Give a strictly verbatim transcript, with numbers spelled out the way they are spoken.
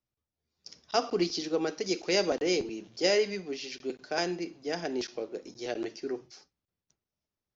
hakurikijwe amategeko y'Abalewi byari bibujijwe kandi byahanishwaga igihano cy'urupfu.